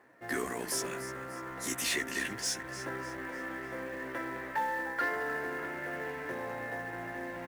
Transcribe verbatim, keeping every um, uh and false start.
Gör olsa yetişebilir misin?